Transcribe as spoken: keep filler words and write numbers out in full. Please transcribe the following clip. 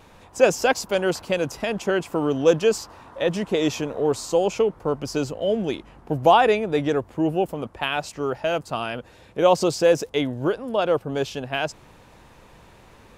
It says sex offenders can attend church for religious, education, or social purposes only, providing they get approval from the pastor ahead of time. It also says a written letter of permission has